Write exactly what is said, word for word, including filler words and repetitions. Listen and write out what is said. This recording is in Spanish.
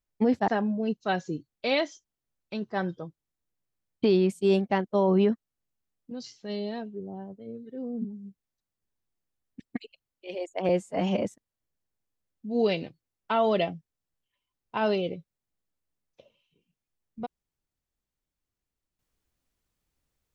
Muy fácil. Está muy fácil. Es Encanto. Sí, sí, Encanto, obvio. No se habla de Bruno. Es esa, es esa, es esa. Bueno, ahora, a ver.